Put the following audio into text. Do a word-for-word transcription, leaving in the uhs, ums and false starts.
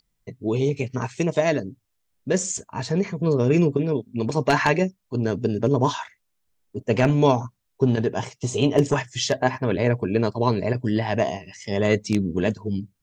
وهي كانت معفنه فعلا. بس عشان احنا كنا صغيرين وكنا بننبسط بقى حاجه، كنا بالنسبه لنا بحر والتجمع. كنا بنبقى تسعين ألف واحد في الشقة، احنا والعيلة كلنا طبعا، العيلة كلها بقى خالاتي وولادهم